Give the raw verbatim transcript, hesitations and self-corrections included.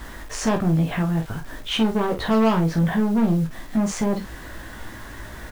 Suddenly, however, she wiped her eyes on her ring and said,